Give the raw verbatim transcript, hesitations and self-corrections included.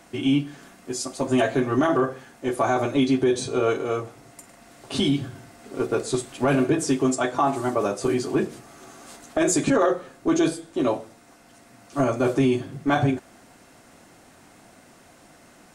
E is something I can remember. If I have an eighty bit uh, uh, key uh, that's just random bit sequence, I can't remember that so easily. And secure, which is, you know, uh, that the mapping